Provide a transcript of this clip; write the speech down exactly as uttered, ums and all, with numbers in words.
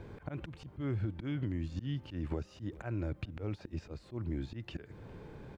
Un tout petit peu de musique et voici Anna Peebles et sa soul music.